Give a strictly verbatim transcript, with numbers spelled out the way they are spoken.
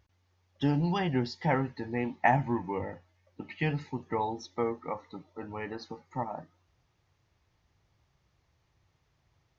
The invaders carried the name everywhere; the beautiful girls spoke of the invaders with pride.